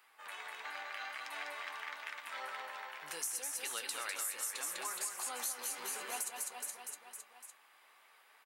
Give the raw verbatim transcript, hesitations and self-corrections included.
The circulatory system works closely with the rest.